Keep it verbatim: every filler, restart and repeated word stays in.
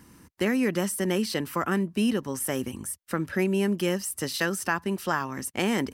They're your destination for unbeatable savings, from premium gifts to show-stopping flowers and